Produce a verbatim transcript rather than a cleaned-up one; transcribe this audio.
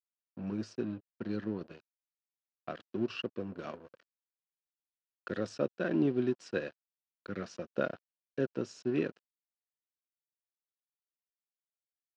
Мысль природы. Артур Шопенгауэр. Красота не в лице. Красота — это свет.